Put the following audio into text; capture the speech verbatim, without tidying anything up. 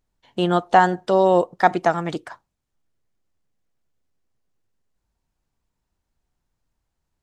y no tanto Capitán América.